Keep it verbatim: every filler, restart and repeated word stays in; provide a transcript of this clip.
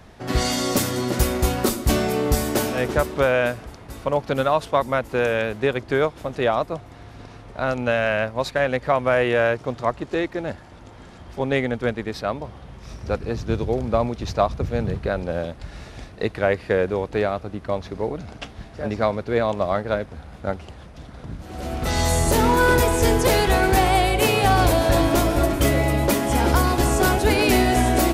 Ik heb uh, vanochtend een afspraak met de directeur van het theater. En uh, waarschijnlijk gaan wij uh, het contractje tekenen voor negenentwintig december. Dat is de droom, daar moet je starten, vind ik. En uh, ik krijg uh, door het theater die kans geboden. En die gaan we met twee handen aangrijpen. Dank je.